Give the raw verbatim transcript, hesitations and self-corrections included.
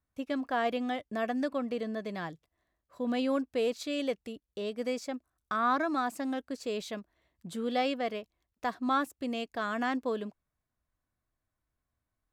വളരെയധികം കാര്യങ്ങൾ നടന്നുകൊണ്ടിരുന്നതിനാൽ, ഹുമയൂൺ പേർഷ്യയിലെത്തി ഏകദേശം ആറ് മാസങ്ങൾക്കുശേഷം ജൂലൈ വരെ തഹ്‌മാസ്‌പിനെ കാണാൻ പോലും കഴിഞ്ഞില്ല.